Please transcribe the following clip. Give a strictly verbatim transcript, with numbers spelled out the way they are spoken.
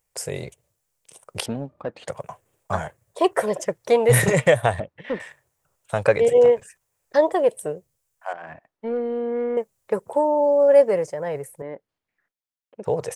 つい昨日帰ってきたかな。はい。結構直近ですね。はい。さんかげついたんですよ。えー、さんかげつ？はい。えー、旅行レベルじゃないですね。そうで